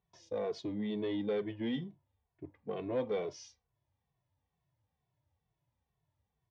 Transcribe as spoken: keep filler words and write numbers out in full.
sa so wi nayi laabi joyi, to tuma nogas.